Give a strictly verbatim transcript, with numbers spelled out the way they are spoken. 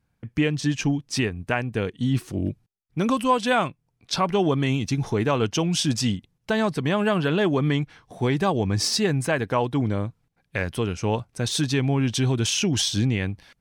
编织出简单的衣服。能够做到这样，差不多文明已经回到了中世纪，但要怎么样让人类文明回到我们现在的高度呢？诶，作者说，在世界末日之后的数十年，